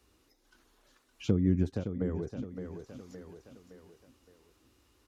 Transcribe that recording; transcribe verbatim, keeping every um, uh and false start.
So you just have to bear with me.